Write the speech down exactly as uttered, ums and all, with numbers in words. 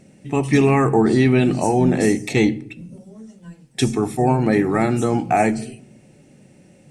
popular or even own a cape to perform a random act